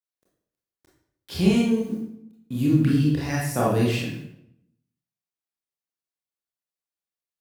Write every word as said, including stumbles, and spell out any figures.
Can you be past salvation?